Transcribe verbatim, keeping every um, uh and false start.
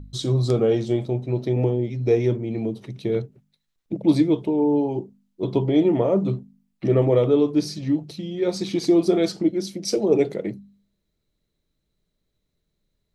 Senhor dos Anéis, ou então que não tem uma ideia mínima do que que é. Inclusive, eu tô, eu tô bem animado. Minha namorada, ela decidiu que ia assistir Senhor dos Anéis comigo esse fim de semana, cara.